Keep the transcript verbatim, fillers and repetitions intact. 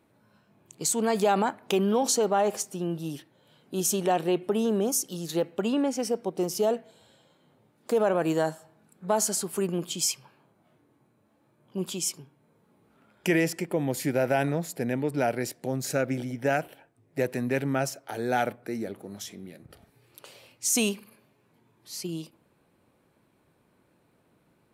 Es una llama que no se va a extinguir. Y si la reprimes y reprimes ese potencial, qué barbaridad, vas a sufrir muchísimo. Muchísimo. ¿Crees que como ciudadanos tenemos la responsabilidad de atender más al arte y al conocimiento? Sí, sí.